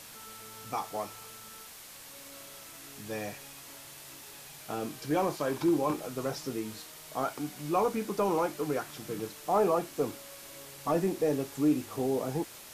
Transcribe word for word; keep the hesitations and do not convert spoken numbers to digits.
that one there. Um, to be honest, I do want the rest of these. I, a lot of people don't like the reaction figures. I like them. I think they look really cool. I think